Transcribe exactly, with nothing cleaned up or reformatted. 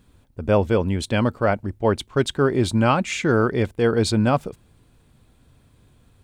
The Belleville News-Democrat reports Pritzker is not sure if there is enough